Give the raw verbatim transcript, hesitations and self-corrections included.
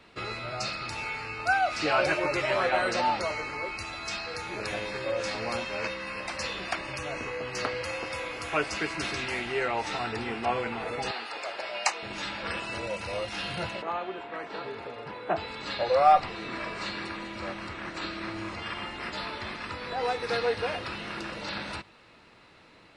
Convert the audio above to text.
Yeah, I have to get my other one. Post Christmas and New Year, I'll find a new low in my corner. Hold her up. How late did they leave that?